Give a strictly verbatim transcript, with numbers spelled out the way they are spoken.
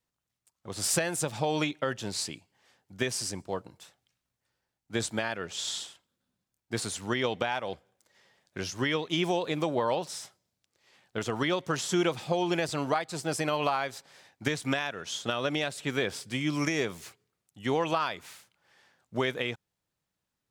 There was a sense of holy urgency. This is important. This matters. This is real battle. There's real evil in the world. There's a real pursuit of holiness and righteousness in our lives. This matters. Now, let me ask you this. Do you live your life with a